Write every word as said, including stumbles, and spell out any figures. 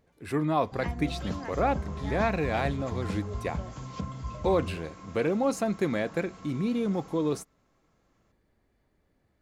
Журнал практичних порад для реального життя. Отже, беремо сантиметр і міряємо коло